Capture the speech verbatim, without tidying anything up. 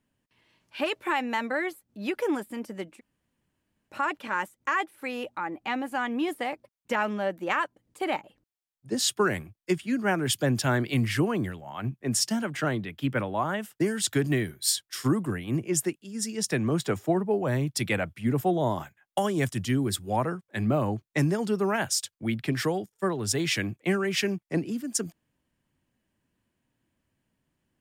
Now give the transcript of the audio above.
Hey, Prime members, you can listen to the podcast ad-free on Amazon Music. Download the app today. This spring, if you'd rather spend time enjoying your lawn instead of trying to keep it alive, there's good news. TruGreen is the easiest and most affordable way to get a beautiful lawn. All you have to do is water and mow, and they'll do the rest. Weed control, fertilization, aeration, and even some